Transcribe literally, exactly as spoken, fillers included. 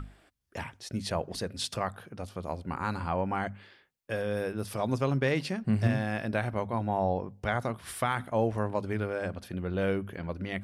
ja, het is niet zo ontzettend strak dat we het altijd maar aanhouden, maar uh, dat verandert wel een beetje. Mm-hmm. Uh, en daar hebben we ook allemaal, praten ook vaak over, wat willen we, wat vinden we leuk en wat merken